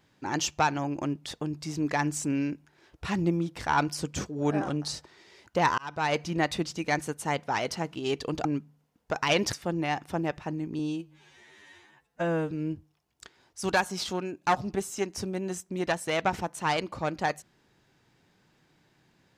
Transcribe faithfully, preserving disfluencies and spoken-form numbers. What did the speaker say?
Anspannung und, und diesem ganzen Pandemiekram zu tun ja. und der Arbeit, die natürlich die ganze Zeit weitergeht und beeinträchtigt von der, von der Pandemie. Ähm, so dass ich schon auch ein bisschen zumindest mir das selber verzeihen konnte, als